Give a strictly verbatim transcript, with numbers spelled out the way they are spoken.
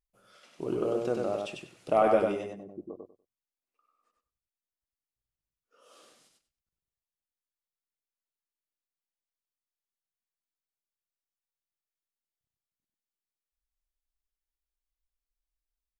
Voglio veramente andarci. Praga, Vienna. tipo.